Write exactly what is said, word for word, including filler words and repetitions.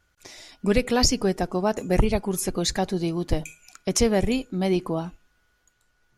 Gure klasikoetako bat berrirakurtzeko eskatu digute: Etxeberri, medikua.